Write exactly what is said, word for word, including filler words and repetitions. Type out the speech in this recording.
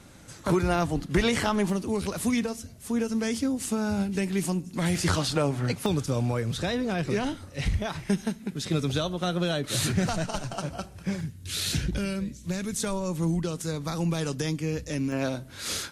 Goedenavond. Belichaming van het oergeluid. Voel je dat, voel je dat een beetje? Of uh, denken jullie van, waar heeft die gast het over? Ik vond het wel een mooie omschrijving eigenlijk. Ja? Ja. Misschien dat we hem zelf wel gaan gebruiken. uh, we hebben het zo over hoe dat, uh, waarom wij dat denken. En uh,